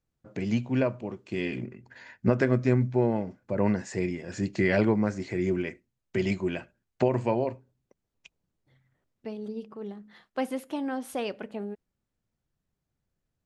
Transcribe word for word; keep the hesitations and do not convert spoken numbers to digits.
película porque no tengo tiempo para una serie, así que algo más digerible. Película, por favor. Película. Pues es que no sé, porque